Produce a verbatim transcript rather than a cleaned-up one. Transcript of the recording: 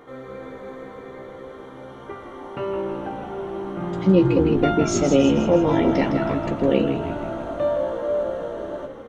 And you can either be sitting or lying down comfortably.